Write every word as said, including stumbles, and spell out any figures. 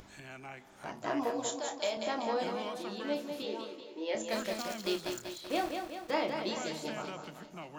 Потому что это мой любимый фильм. Несколько чертей. Дальше.